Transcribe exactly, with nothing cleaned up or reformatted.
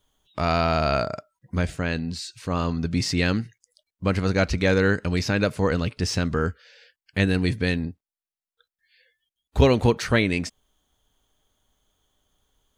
uh, my friends from the B C M. A bunch of us got together and we signed up for it in like December. And then we've been quote unquote training